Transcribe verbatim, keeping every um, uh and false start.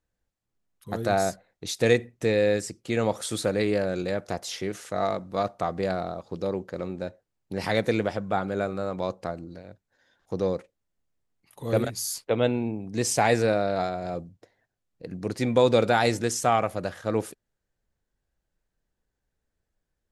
حتى كويس. اشتريت آه، سكينة مخصوصة ليا اللي هي بتاعت الشيف، فبقطع بيها خضار والكلام ده. من الحاجات اللي بحب اعملها ان انا بقطع الخضار. كمان كويس. كمان لسه عايز أ- البروتين باودر ده عايز لسه اعرف ادخله في